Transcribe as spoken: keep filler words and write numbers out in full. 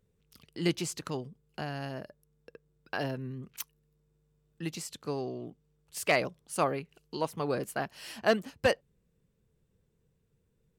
logistical uh, um, logistical scale. Sorry, lost my words there. Um, but